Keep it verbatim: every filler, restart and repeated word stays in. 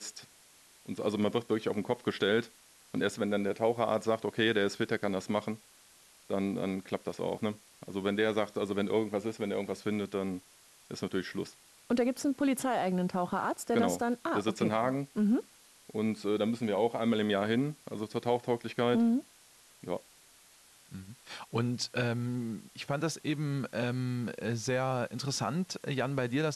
Und also man wird wirklich auf den Kopf gestellt. Und erst wenn dann der Taucherarzt sagt, okay, der ist fit, der kann das machen, dann, dann klappt das auch. Ne? Also wenn der sagt, also wenn irgendwas ist, wenn er irgendwas findet, dann ist natürlich Schluss. Und da gibt es einen polizeieigenen Taucherarzt, der genau. das dann... Ah, der sitzt okay. in Hagen. Mhm. Und äh, da müssen wir auch einmal im Jahr hin, also zur Tauchtauglichkeit. Mhm. Ja. Und ähm, ich fand das eben ähm, sehr interessant, Jan, bei dir, dass